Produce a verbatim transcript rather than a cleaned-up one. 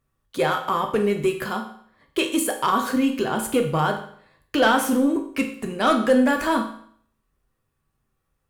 کیا آپ نے دیکھا کہ اس آخری کلاس کے بعد کلاس روم کتنا گندا تھا؟